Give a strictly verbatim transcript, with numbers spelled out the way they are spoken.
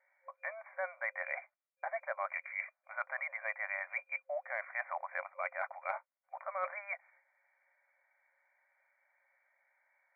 Une scène d'intérêt. Avec la banque Q, vous obtenez des intérêts élevés et aucun frais sur vos services bancaires courants. Autrement dit,